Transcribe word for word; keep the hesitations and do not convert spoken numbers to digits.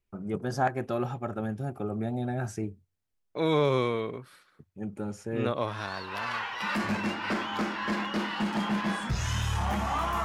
Yo pensaba que todos los apartamentos de Colombia eran así. Uf, no, Entonces, ojalá.